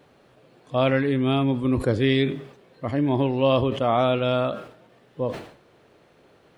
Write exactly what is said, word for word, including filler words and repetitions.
قال الإمام ابن كثير رحمه الله تعالى